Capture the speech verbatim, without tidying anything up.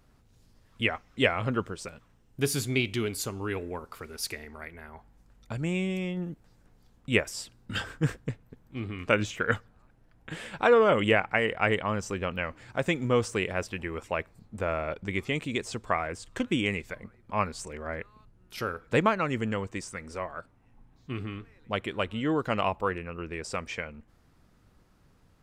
Yeah, yeah, one hundred percent. This is me doing some real work for this game right now. I mean, yes. mm-hmm. That is true. I don't know. Yeah, I, I honestly don't know. I think mostly it has to do with, like, the, the Githyanki gets surprised. Could be anything, honestly, right? Sure. They might not even know what these things are. Mm-hmm. Like, like you were kind of operating under the assumption